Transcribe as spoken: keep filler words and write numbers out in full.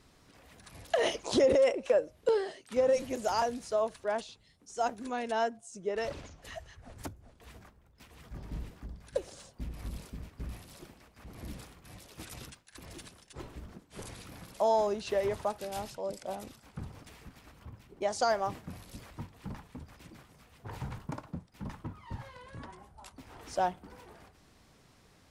Get it? Cause, get it? Cause I'm so fresh. Suck my nuts. Get it? Holy shit, you're fucking asshole like that. Yeah, sorry, Mom. Sorry.